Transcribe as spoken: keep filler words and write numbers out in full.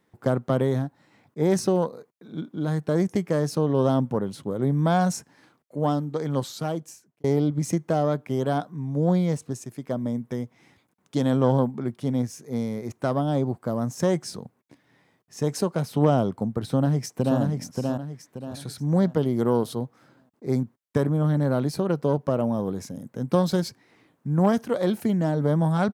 buscar pareja. Eso, las estadísticas eso lo dan por el suelo. Y más cuando en los sites que él visitaba, que era muy específicamente quienes, los, quienes eh, estaban ahí buscaban sexo. Sexo casual con personas extrañas. extrañas, extrañas Eso es muy peligroso en términos generales y sobre todo para un adolescente. Entonces, nuestro, el final, vemos al